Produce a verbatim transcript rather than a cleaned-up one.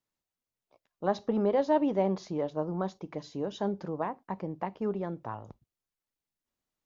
Les primeres evidències de domesticació s'han trobat a Kentucky oriental.